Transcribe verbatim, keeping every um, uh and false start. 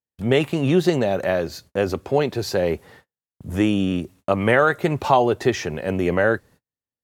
making using that as as a point to say the American politician and the American